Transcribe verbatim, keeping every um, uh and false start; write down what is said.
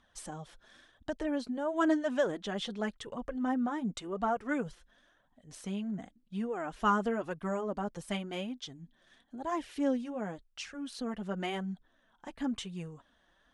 myself, but there is no one in the village I should like to open my mind to about Ruth, and seeing that you are a father of a girl about the same age, and, and that I feel you are a true sort of a man, I come to you.